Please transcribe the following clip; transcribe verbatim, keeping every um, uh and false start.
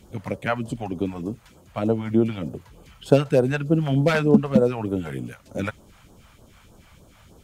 പ്രഖ്യാപിച്ച് കൊടുക്കുന്നത് പല വീഡിയോയിലും കണ്ടു. പക്ഷെ അത് തെരഞ്ഞെടുപ്പിന് മുമ്പായതുകൊണ്ട് പരാതി കൊടുക്കാൻ കഴിയില്ല. അല്ല